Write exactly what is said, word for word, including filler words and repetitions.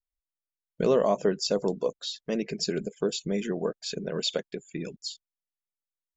Miller authored several books, many considered the first major works in their respective fields.